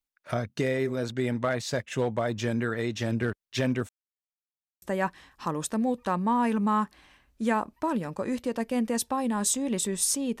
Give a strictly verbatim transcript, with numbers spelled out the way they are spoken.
uh, gay, lesbian, bisexual, bigender, agender, gender. Ja halusta muuttaa maailmaa, ja paljonko yhtiötä kenties painaa syyllisyys siitä,